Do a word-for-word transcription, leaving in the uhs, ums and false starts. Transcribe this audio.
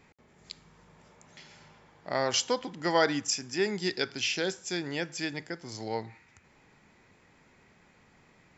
А Что тут говорить? Деньги– это счастье, нет денег– это зло.